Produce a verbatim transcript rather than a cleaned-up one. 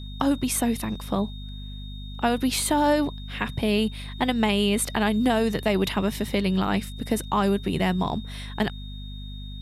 I would be so thankful. I would be so happy and amazed, and I know that they would have a fulfilling life because I would be their mom. And